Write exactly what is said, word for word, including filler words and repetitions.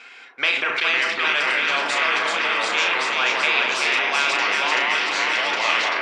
Make their plans to